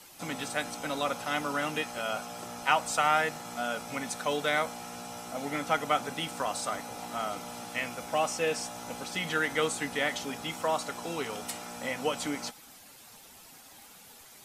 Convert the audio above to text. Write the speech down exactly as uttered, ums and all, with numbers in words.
I just hadn't spent a lot of time around it uh, outside uh, when it's cold out. Uh, we're going to talk about the defrost cycle uh, and the process, the procedure it goes through to actually defrost a coil and what to expect.